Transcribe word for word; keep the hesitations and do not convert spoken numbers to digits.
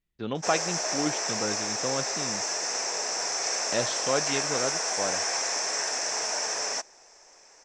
Eu não pago imposto no Brasil, então assim, é só dinheiro jogado fora.